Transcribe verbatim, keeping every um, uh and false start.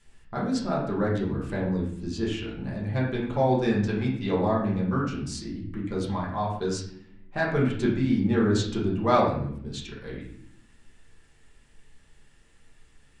I was not the regular family physician and had been called in to meet the alarming emergency because my office happened to be nearest to the dwelling of Mister A.